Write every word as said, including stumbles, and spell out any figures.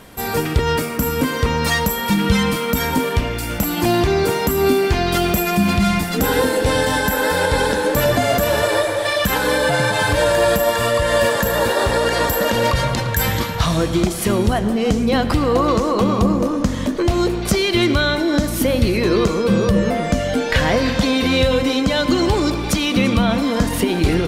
어디서 왔느냐고 묻지를 마세요. 갈 길이 어디냐고 묻지를 마세요.